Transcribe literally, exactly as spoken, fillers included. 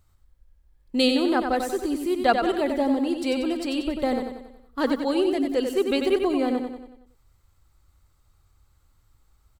నేను నా పర్సు తీసి డబ్బులు కడదామని జేబులో చెయ్యి పెట్టాను. అది పోయిందని తెలిసి బెదిరిపోయాను.